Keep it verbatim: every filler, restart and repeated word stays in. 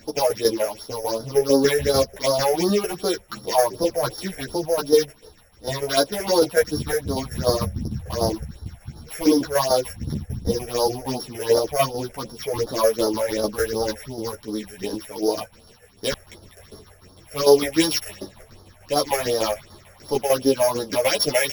football game now, so uh, we're gonna ready up. Uh, we need to put uh, football, excuse me, football game, and I think we're gonna Texas Red those uh, um, swimming cars, and uh, we'll go from there. I'll probably put the swimming cars on my uh, Brady Line schoolwork to lead it in. So, uh, yep. So we just got my uh, football kit already done. That's a nice